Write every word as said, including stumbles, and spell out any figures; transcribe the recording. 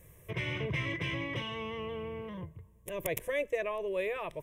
Now if I crank that all the way up,